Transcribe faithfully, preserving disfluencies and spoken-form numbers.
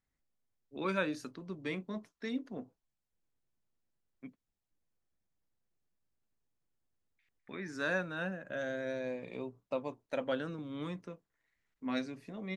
Oi, Raíssa, tudo bem? Quanto tempo? Pois é, né? É, eu estava trabalhando muito, mas eu finalmente